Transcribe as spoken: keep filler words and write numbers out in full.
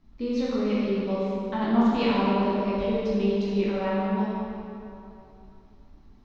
These are great people, and it must be added that they appear to me to be irremediable.